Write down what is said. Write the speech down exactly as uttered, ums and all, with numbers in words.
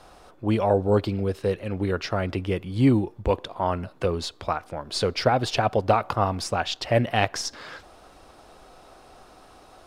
we are working with it and we are trying to get you booked on those platforms. So travis chappell dot com slash ten X.